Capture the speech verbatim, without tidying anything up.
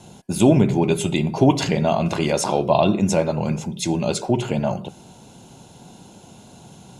Somit wurde zudem Co-Trainer Andreas Raubal in seiner neuen Funktion als Co-Trainer unterstützt.